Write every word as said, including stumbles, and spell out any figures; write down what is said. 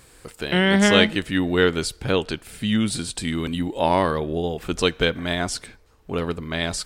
thing. Mm-hmm. It's like if you wear this pelt, it fuses to you and you are a wolf. It's like that mask, whatever the mask